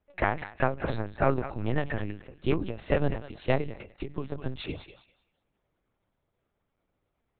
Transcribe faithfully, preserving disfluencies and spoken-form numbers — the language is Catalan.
cas cal presentar el document acreditatiu i ser beneficiari d'aquest tipus de pensió.